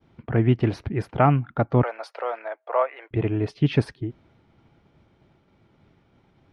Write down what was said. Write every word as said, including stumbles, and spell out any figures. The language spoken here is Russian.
правительств и стран, которые настроены проимпериалистически